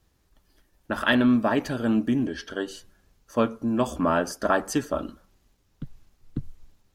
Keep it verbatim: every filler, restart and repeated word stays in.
Nach einem weiteren Bindestrich folgten nochmals drei Ziffern.